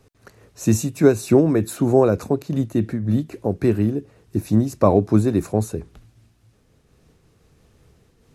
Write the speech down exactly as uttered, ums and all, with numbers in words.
Ces situations mettent souvent la tranquillité publique en péril et finissent par opposer les Français.